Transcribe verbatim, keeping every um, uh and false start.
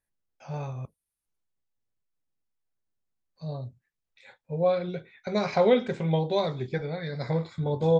آه، آه. هو ال أنا حاولت في الموضوع قبل كده، يعني حاولت في الموضوع